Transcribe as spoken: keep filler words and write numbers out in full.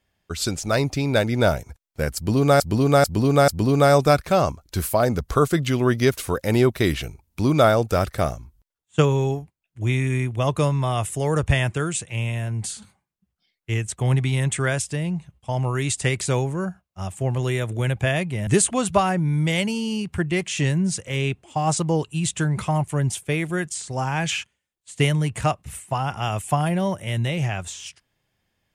since nineteen ninety-nine. That's Blue Nile, Blue Nile, Blue Nile, Blue Nile dot com to find the perfect jewelry gift for any occasion. Blue Nile dot com. So we welcome uh, Florida Panthers, and it's going to be interesting. Paul Maurice takes over, uh, formerly of Winnipeg, and this was by many predictions a possible Eastern Conference favorite slash Stanley Cup fi- uh, final, and they have